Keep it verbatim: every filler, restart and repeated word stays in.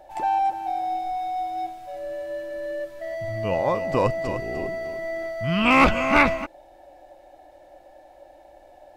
なんだと？